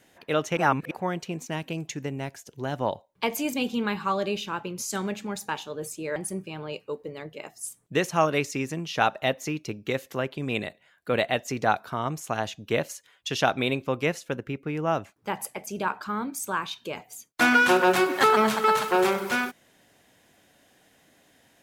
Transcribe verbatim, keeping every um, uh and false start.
It'll take um, quarantine snacking to the next level. Etsy is making my holiday shopping so much more special this year. Friends and family open their gifts. This holiday season, shop Etsy to gift like you mean it. Go to etsy.com slash gifts to shop meaningful gifts for the people you love. That's etsy.com slash gifts.